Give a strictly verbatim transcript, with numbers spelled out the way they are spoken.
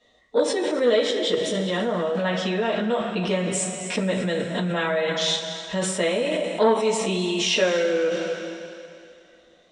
Also for relationships in general, like you, I'm not against commitment and marriage per se. Obviously show